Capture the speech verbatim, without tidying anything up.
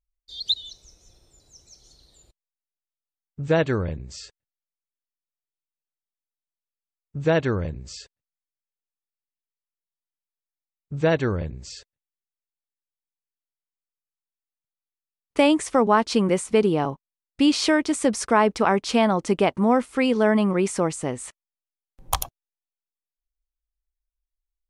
Veterans. Veterans. Veterans. Thanks for watching this video. Be sure to subscribe to our channel to get more free learning resources.